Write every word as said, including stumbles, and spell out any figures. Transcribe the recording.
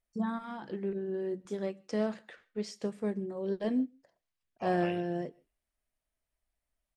bien le directeur Christopher Nolan. Ah, il- Euh,